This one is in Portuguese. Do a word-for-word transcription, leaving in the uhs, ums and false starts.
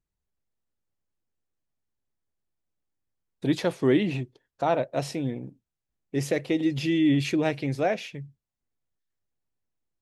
Street of Rage? Cara, assim, esse é aquele de estilo hack and slash?